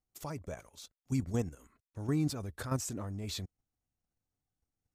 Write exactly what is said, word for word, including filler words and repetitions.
fight battles, we win them. Marines are the constant our nation